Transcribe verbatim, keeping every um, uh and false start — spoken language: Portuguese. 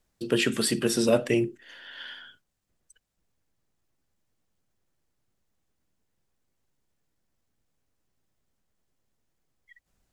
Pra, tipo, se precisar, tem.